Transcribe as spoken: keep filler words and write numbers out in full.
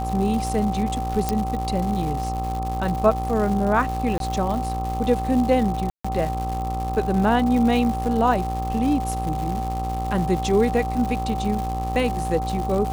me send you to prison for ten years, and but for a miraculous chance would have condemned you to death. But the man you maimed for life pleads for you, and the jury that convicted you begs that you go